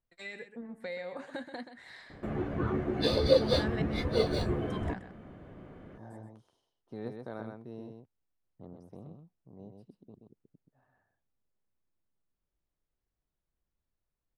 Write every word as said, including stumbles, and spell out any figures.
Ser un feo. Dale, chica. Ay, ¿qué restaurante? No sé, México.